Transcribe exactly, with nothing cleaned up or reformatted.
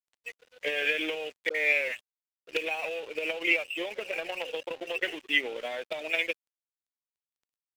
eh, de lo que de la de la obligación que tenemos nosotros como ejecutivo, ¿verdad? Esta es una